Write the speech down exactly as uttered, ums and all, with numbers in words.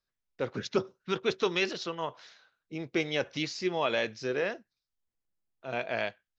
Per questo, per questo mese sono impegnatissimo a leggere. Eh, eh.